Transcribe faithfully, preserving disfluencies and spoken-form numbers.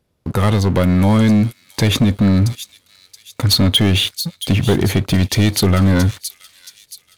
gerade so bei neuen Techniken kannst du natürlich dich über Effektivität, solange